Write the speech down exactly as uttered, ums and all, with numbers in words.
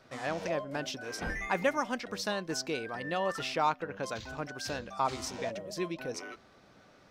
I don't think I've mentioned this. I've never one hundred percented this game. I know it's a shocker because I've one hundred percented obviously Banjo-Kazooie because